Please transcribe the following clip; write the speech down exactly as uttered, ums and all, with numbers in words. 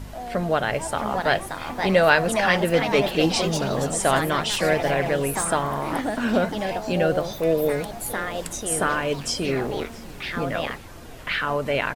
from what I saw. What but, I saw. but, you know, I was you know, kind I was of in vacation, vacation mode, mode, so I'm not sure that I really saw, you know, the whole side to, side to you know, how they actually